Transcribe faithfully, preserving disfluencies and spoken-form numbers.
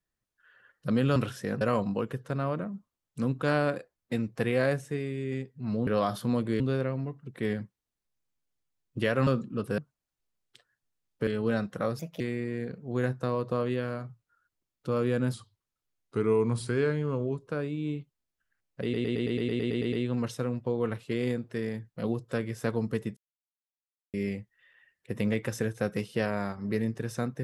También los Resident Dragon Ball que están ahora. Nunca entré a ese mundo, pero asumo que es el mundo de Dragon Ball porque llegaron los, los de... Pero hubiera entrado si es que hubiera estado todavía, todavía en eso. Pero no sé, a mí me gusta ahí, ahí, ahí, ahí, ahí, ahí, ahí conversar un poco con la gente. Me gusta que sea competitivo, que, que tengáis que hacer estrategias bien interesantes